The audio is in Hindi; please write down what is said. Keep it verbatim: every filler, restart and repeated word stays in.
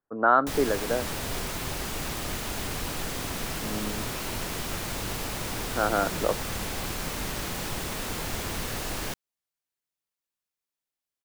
नाम से ही लग रहा है। हुँ। हाँ, हाँ, लॉक।